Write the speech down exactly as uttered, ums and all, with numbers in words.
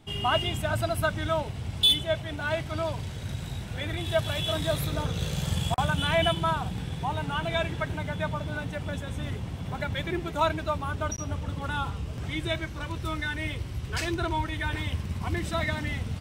మాజీ శాసనసభ్యులు బీజేపీ నాయకులు బెదిరించే ప్రయత్నం చేస్తున్నారు. వాళ్ళ నాయనమ్మ వాళ్ళ నాన్నగారికి పట్టిన గద్దె పడుతుందని చెప్పేసి ఒక బెదిరింపు ధోరణితో మాట్లాడుతున్నప్పుడు కూడా బీజేపీ ప్రభుత్వం కానీ, నరేంద్ర మోడీ కానీ, అమిత్ షా కానీ